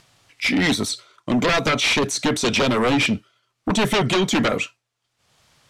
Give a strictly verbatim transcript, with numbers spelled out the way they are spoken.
Jesus, I'm glad that shit skips a generation. What do you feel guilty about?